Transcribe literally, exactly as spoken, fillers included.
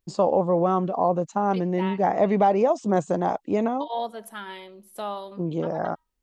So overwhelmed all the time, and then you got Exactly. everybody else messing up, you know? All the time. So, I'm gonna Yeah.